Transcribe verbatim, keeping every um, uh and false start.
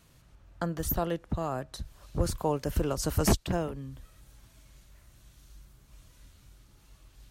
and the solid part was called the philosopher's stone.